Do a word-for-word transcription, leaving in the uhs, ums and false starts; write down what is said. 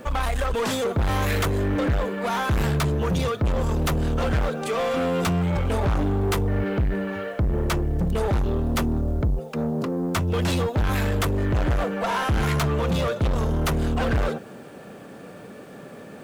Bye, love, money, oh, oh, money, oh, oh, no, Joe, no, no, money, oh, oh, money, oh, oh, no.